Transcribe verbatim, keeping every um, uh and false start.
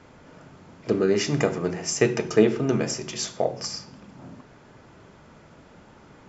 The Malaysian government has said the claim from the message is false.